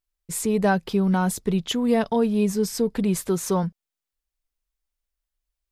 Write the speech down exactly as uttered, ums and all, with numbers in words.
Beseda, ki v nas pričuje o Jezusu Kristusu.